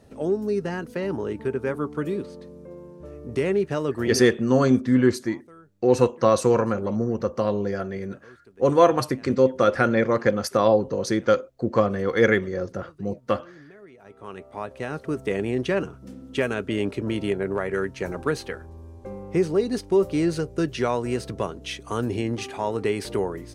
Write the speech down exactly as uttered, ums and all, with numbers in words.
only that family could have ever produced. Danny Pellegrino. Ja se, että noin tylysti osoittaa sormella muuta tallia, niin on varmastikin totta, että hän ei rakenna sitä autoa, siitä kukaan ei ole eri mieltä, mutta iconic podcast with Danny and Jenna, Jenna being comedian and writer Jenna Brister. His latest book is The Jolliest Bunch, Unhinged Holiday Stories.